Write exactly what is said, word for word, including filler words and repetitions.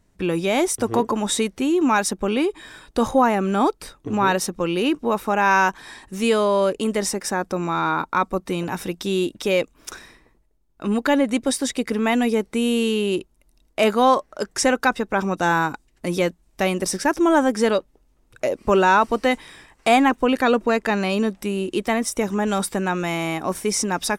επιλογές. Mm-hmm. Το Kokomo City μου άρεσε πολύ. Το Who I Am Not mm-hmm. μου άρεσε πολύ, που αφορά δύο intersex άτομα από την Αφρική και μου έκανε εντύπωση το συγκεκριμένο γιατί εγώ ξέρω κάποια πράγματα για τα intersex άτομα, αλλά δεν ξέρω ε, πολλά, οπότε ένα πολύ καλό που έκανε είναι ότι ήταν έτσι φτιαγμένο ώστε να με οθήσει να ψάξω